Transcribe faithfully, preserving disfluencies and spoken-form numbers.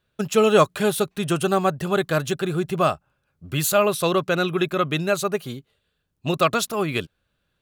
ଅଞ୍ଚଳରେ ଅକ୍ଷୟ ଶକ୍ତି ଯୋଜନା ମାଧ୍ୟମରେ କାର୍ଯ୍ୟକାରୀ ହୋଇଥିବା ବିଶାଳ ସୌର ପ୍ୟାନେଲଗୁଡ଼ିକର ବିନ୍ୟାସ ଦେଖି ମୁଁ ତଟସ୍ଥ ହୋଇଗଲି।